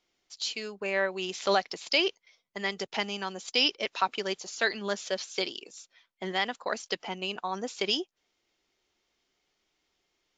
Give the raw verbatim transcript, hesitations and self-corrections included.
to where we select a state, and then depending on the state, it populates a certain list of cities. And then, of course, depending on the city,